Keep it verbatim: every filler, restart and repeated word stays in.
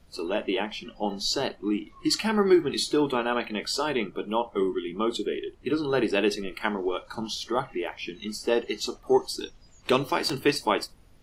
to let the action on set lead. His camera movement is still dynamic and exciting, but not overly motivated. He doesn't let his editing and camera work construct the action, instead it supports it. Gunfights and fistfights